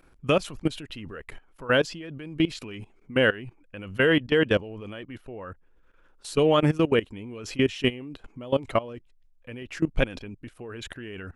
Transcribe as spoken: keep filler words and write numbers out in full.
Thus with Mister Tebrick, for as he had been beastly, merry, and a very daredevil the night before, so on his awakening was he ashamed, melancholic, and a true penitent before his Creator.